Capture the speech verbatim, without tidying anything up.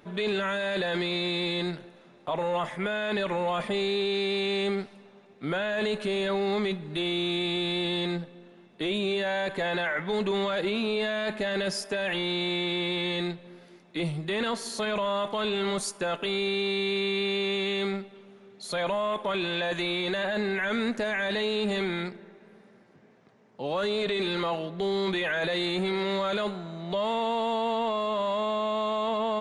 بالعالمين الرحمن الرحيم مالك يوم الدين إياك نعبد وإياك نستعين اهدنا الصراط المستقيم صراط الذين أنعمت عليهم غير المغضوب عليهم ولا الضالين